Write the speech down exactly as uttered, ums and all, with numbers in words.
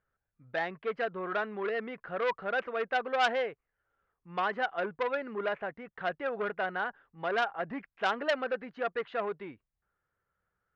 बँकेच्या धोरणांमुळे मी खरोखरच वैतागलो आहे. माझ्या अल्पवयीन मुलासाठी खाते उघडताना मला अधिक चांगल्या मदतीची अपेक्षा होती.